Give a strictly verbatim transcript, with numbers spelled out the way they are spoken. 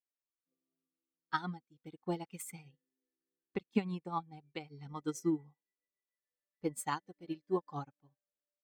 Amati per quella che sei, perché ogni donna è bella a modo suo, pensato per il tuo corpo,